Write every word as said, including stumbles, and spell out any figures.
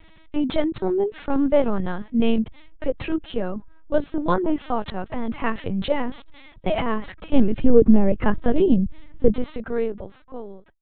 A gentleman from Verona named Petruchio was the one they thought of, and half in jest they asked him if he would marry Catherine, the disagreeable scold.